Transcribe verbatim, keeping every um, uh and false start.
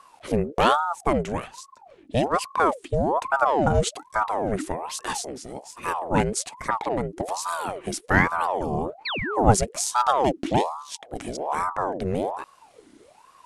When bathed and dressed, he was perfumed with the most odoriferous essences and whence to compliment the vizier, his father-in-law, who was exceedingly pleased with his noble demeanour.